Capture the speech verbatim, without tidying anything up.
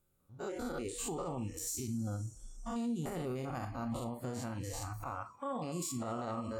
特别特别触动你的心呢？欢迎你在留言板当中分享你的想法，让我们一起聊聊你的